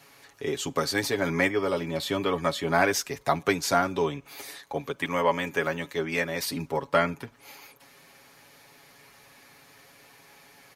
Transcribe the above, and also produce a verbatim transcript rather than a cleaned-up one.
Eh, su presencia en el medio de la alineación de los nacionales que están pensando en competir nuevamente el año que viene es importante.